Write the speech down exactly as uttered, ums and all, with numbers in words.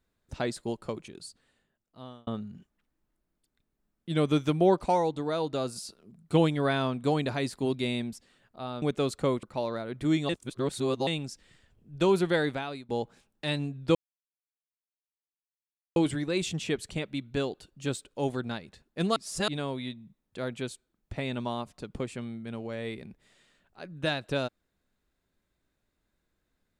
high school coaches. Um, you know, the the more Karl Dorrell does going around, going to high school games um, with those coaches for Colorado, doing all those things, those are very valuable. And those, those relationships can't be built just overnight. Unless, you know, you are just paying them off to push them in a way. And that... Uh,